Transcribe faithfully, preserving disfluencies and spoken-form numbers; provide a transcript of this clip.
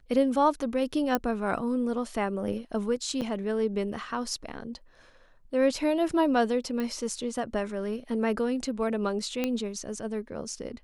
It involved the breaking up of our own little family, of which she had really been the house band, the return of my mother to my sisters at Beverly, and my going to board among strangers as other girls did.